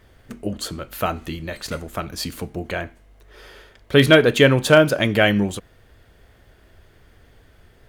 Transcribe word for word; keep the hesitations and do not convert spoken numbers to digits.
Ultimate Fan, the next level fantasy football game. Please note that general terms and game rules